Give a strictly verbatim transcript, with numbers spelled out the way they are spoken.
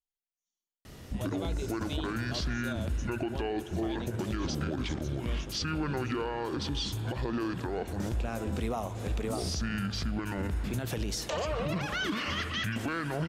Bueno, por ahí sí me he contado todos los compañeros por eso. Sí, bueno, ya eso es más allá de trabajo, ¿no? Claro, el privado, el privado. Sí, sí, bueno. Final feliz. Y bueno.